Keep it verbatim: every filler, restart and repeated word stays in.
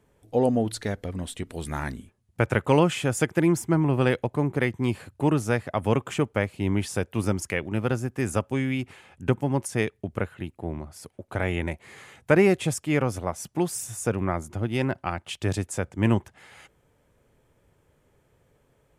olomoucké pevnosti Poznání. Petr Kološ, se kterým jsme mluvili o konkrétních kurzech a workshopech, jimiž se tuzemské univerzity zapojují do pomoci uprchlíkům z Ukrajiny. Tady je Český rozhlas Plus, sedmnáct hodin a čtyřicet minut.